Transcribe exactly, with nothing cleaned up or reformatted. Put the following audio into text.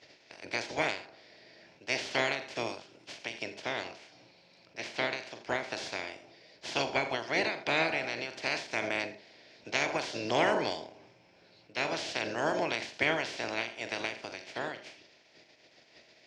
And guess what? They started to speak in tongues. They started to prophesy. So what we read about in the New Testament, that was normal. That was a normal experience in, in the life of the church.